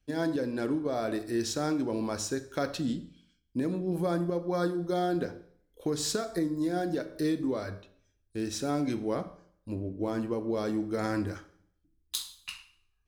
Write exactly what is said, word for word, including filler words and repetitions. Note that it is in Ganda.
Ennyanja Nalubaale esangibwa mu masekkati ne mu buvanjuba bwa Uganda, kw'ossa ennyanja Edward esangibwa mu bugwanjuba bwa Uganda.